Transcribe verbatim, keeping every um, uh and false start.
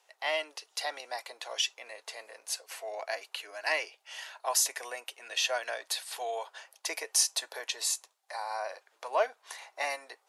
and Tammy McIntosh in attendance for a Q and A. I'll stick a link in the show notes for tickets to purchase uh, below, and